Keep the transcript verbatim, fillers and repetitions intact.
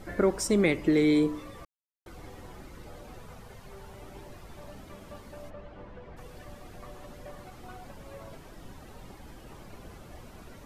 approximately,